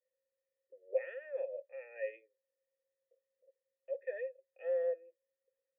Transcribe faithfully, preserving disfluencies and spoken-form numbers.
Wow, I... Okay, um...